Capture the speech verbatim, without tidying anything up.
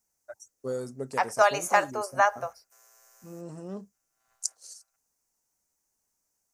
Puedes bloquear esa cuenta Actualizar y tus usar. datos. Ujú.